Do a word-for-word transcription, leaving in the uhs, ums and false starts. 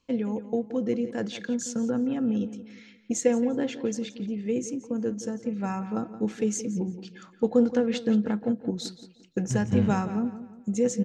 Melhor ou poderia estar descansando a minha mente. Isso é uma das coisas que de vez em quando eu desativava o Facebook, ou quando eu estava estudando para concurso, eu Uhum. desativava e dizia assim: